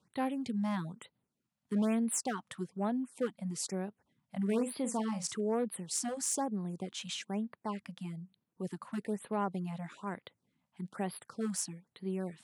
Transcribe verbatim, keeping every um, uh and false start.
Starting to mount, the man stopped with one foot in the stirrup and raised his eyes towards her so suddenly that she shrank back again, with a quicker throbbing at her heart, and pressed closer to the earth.